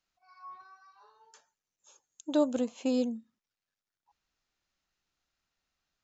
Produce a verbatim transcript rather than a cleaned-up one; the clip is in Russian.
добрый фильм